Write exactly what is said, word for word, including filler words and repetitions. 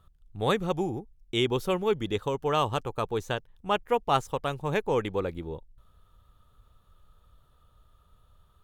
মই ভাবোঁ এই বছৰ মই বিদেশৰ পৰা অহা টকা-পইচাত মাত্ৰ পাঁচ শতাংশহে কৰ দিব লাগিব।